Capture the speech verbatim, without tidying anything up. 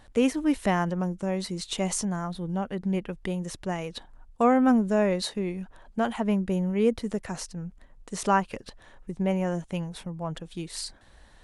These will be found among those whose chests and arms will not admit of being displayed, or among those who, not having been reared to the custom, dislike it, with many other things from want of use.